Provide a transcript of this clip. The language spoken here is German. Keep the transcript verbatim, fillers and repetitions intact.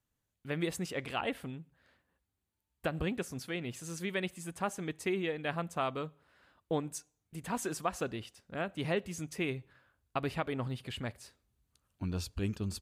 wenn wir es nicht ergreifen, dann bringt es uns wenig. Das ist wie wenn ich diese Tasse mit Tee hier in der Hand habe und die Tasse ist wasserdicht, ja? Die hält diesen Tee, aber ich habe ihn noch nicht geschmeckt. Und das bringt uns